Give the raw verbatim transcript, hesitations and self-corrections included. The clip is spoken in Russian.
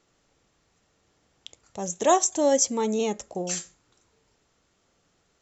поздравствовать монетку